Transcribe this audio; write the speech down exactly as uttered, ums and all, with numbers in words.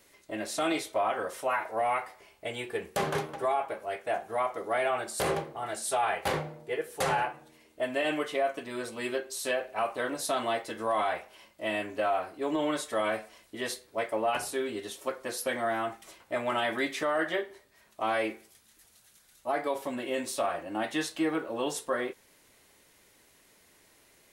in a sunny spot or a flat rock, and you can drop it like that. Drop it right on its, on its side. Get it flat, and then what you have to do is leave it sit out there in the sunlight to dry. And uh, you'll know when it's dry. You just, like a lasso, you just flick this thing around, and when I recharge it, I, I go from the inside, and I just give it a little spray.